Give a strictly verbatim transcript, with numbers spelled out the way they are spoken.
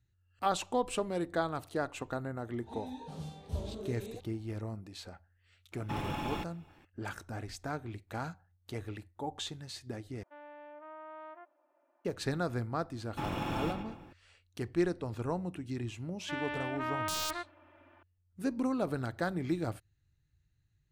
«Ας κόψω μερικά να φτιάξω κανένα γλυκό», σκέφτηκε η γερόντισσα και ονειρευόταν λαχταριστά γλυκά και γλυκόξινες συνταγές. Φτιάξε ένα δεμάτι ζαχαροκάλαμα και πήρε τον δρόμο του γυρισμού σιγοτραγουδώντας. Δεν πρόλαβε να κάνει λίγα